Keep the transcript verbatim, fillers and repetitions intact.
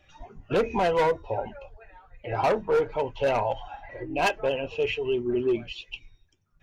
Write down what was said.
Nick Malorpump and Heartbreak Hotel have not been officially released.